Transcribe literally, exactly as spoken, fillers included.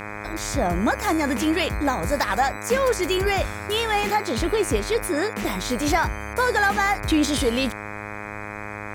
什么他娘的精锐，老子打的就是精锐！你以为他只是会写诗词，但实际上，报告老板，军事水利。